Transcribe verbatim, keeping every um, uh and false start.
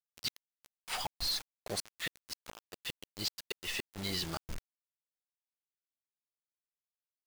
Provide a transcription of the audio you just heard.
France, le concept féministe et féminisme.